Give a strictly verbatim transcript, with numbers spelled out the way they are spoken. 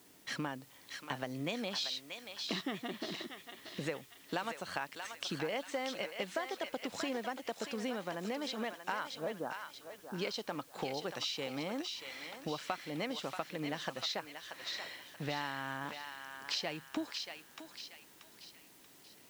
נחמד. אבל נמש... זהו. למה צחקת? כי בעצם הבנת את הפתוחים, הבנת את הפתוזים, אבל הנמש אומר, אה, רגע, יש את המקור, את השמן, הוא הפך לנמש, הוא הפך למילה חדשה. וכשההיפוך...